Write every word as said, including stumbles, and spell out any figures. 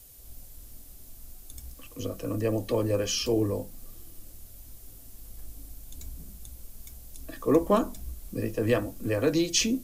scusate, lo andiamo a togliere solo, eccolo qua, vedete abbiamo le radici,